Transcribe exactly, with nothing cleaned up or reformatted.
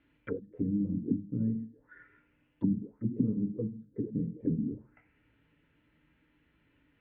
als Kernland Österreichs und Mitteleuropas gezeigt werden darf.